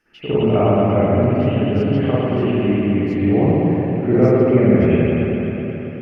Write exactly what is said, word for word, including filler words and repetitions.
Ich beantrage mündliche wissenschaftliche Definition für das Biometrie.